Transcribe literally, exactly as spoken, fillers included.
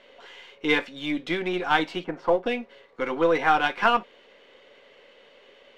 If you do need I T consulting, go to willie howe dot com.